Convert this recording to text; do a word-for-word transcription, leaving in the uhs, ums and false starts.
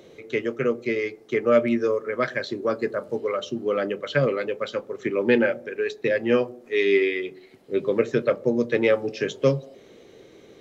que yo creo que, que no ha habido rebajas, igual que tampoco las hubo el año pasado, el año pasado por Filomena, pero este año eh, el comercio tampoco tenía mucho stock.